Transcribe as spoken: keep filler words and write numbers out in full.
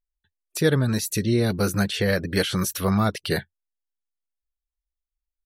Термин истерия обозначает бешенство матки.